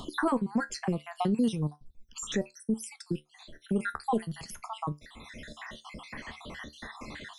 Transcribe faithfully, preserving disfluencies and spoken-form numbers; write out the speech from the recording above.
home much earlier than usual. Straight from the city, with a recording at his club.